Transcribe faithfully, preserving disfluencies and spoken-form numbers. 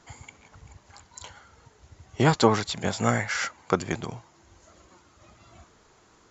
я тоже тебя знаешь подведу